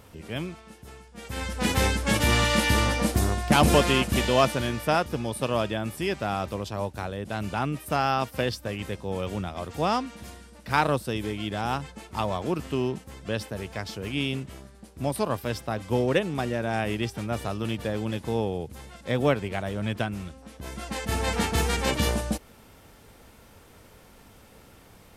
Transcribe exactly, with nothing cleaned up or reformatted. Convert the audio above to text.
Kanpotik doazenentzat mozorroa jantzi eta Tolosako kaleetan dantza festa egiteko eguna gaurkoa. Karrozei begira, hau agurtu, besterik kaso egin. Mozorro festa goren mailara iristen da Zaldunita eguneko eguerdi garai honetan.